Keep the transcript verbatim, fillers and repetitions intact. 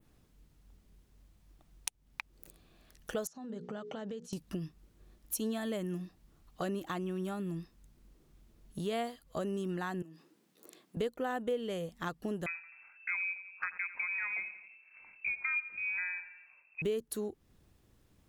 Klɔsɔ̃ be klua-klua be tsi-ku ti-nyiã le nu, ɔni anyunyɔnu yɛ ɔni mlanu. Bekle bele akundɔ betu